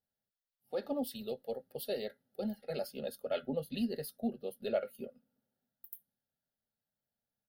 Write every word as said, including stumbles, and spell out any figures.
Fue conocido por poseer buenas relaciones con algunos líderes kurdos de la región.